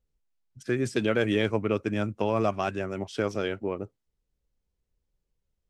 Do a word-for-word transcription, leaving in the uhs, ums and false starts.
Sí, señores viejos, pero tenían toda la magia, demasiado sabían jugar.